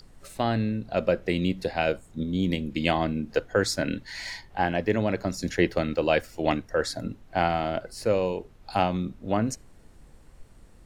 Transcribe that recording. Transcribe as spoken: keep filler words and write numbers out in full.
fun, uh, but they need to have meaning beyond the person. And I didn't want to concentrate on the life of one person. Uh, so um, once